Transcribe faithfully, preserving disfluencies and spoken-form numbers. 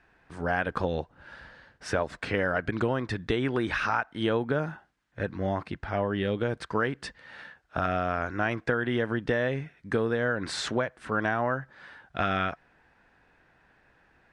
radical self-care. I've been going to daily hot yoga at Milwaukee Power Yoga. It's great. Uh, nine thirty every day. Go there and sweat for an hour. Uh,